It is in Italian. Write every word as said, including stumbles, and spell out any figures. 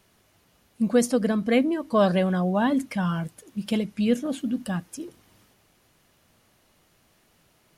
In questo Gran Premio corre una wild card, Michele Pirro su Ducati.